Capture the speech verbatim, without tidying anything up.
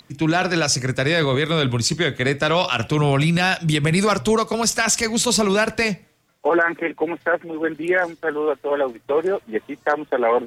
Titular de la Secretaría de Gobierno del municipio de Querétaro, Arturo Molina. Bienvenido, Arturo, ¿cómo estás? Qué gusto saludarte. Hola, Ángel, ¿cómo estás? Muy buen día, un saludo a todo el auditorio y aquí estamos a la orden.